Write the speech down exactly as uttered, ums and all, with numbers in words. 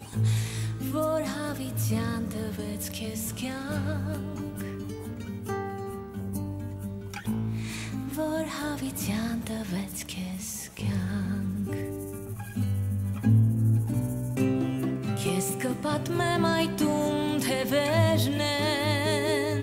որ հավիտյան տվեց քեզ կյանք, որ հավիտյան տվեց քեզ կյանք, քեզ կպատմեմ այդ ում թևերն են,